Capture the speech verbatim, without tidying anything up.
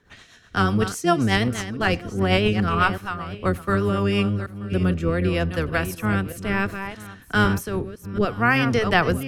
Um, which still meant like laying off or furloughing the majority of the restaurant staff. Um, so what Ryan did that was